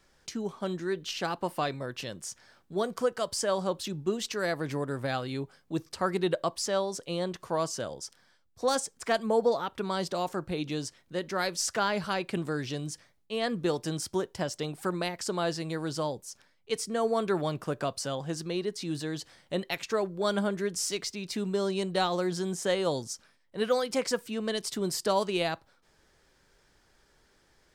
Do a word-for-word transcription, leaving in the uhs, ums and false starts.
two hundred Shopify merchants. One-click upsell helps you boost your average order value with targeted upsells and cross-sells. Plus, it's got mobile-optimized offer pages that drive sky-high conversions and built-in split testing for maximizing your results. It's no wonder One-Click Upsell has made its users an extra one hundred sixty-two million dollars in sales. And it only takes a few minutes to install the app.